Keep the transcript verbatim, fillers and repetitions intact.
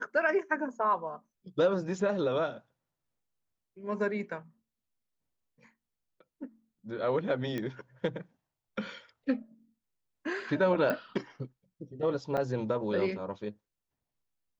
اختار اي حاجة صعبة. لا بس دي سهلة بقى. المزاريطة. دي أولها مين؟ في دولة في دولة اسمها زيمبابوي لو ايه؟ تعرفيها.